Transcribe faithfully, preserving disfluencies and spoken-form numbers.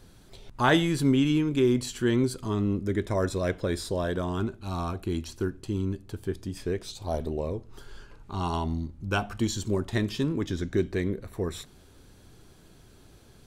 I use medium gauge strings on the guitars that I play slide on, uh, gauge thirteen to fifty-six, high to low. Um, that produces more tension, which is a good thing for